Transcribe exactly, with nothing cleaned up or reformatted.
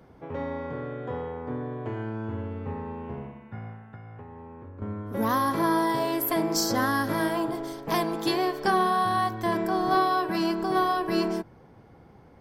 Rise and shine and give God the glory, glory.